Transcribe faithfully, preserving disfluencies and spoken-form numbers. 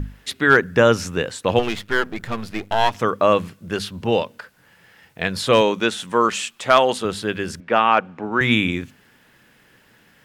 Spirit does this. The Holy Spirit becomes the author of this book. And so this verse tells us it is God-breathed.